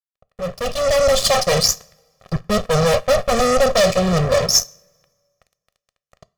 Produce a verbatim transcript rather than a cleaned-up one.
and taking down the shutters, the people were opening the bedroom windows.